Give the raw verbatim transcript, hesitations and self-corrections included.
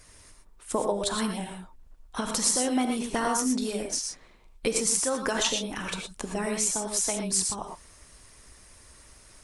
For aught I know, after so many thousand years, it is still gushing out of the very self-same spot.